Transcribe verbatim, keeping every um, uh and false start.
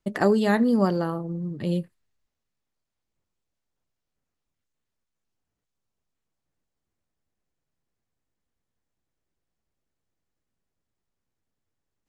قوي يعني ولا ايه؟